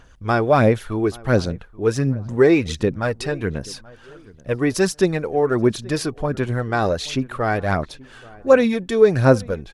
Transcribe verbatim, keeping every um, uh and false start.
My wife, who was present, was enraged at my tenderness, and resisting an order which disappointed her malice, she cried out, "What are you doing, husband?